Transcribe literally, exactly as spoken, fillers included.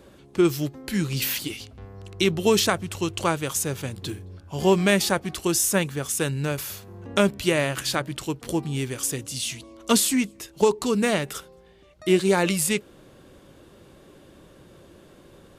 peut vous purifier. Hébreux chapitre trois, verset vingt-deux. Romains chapitre cinq, verset neuf. premier Pierre chapitre un, verset dix-huit. Ensuite, reconnaître et réaliser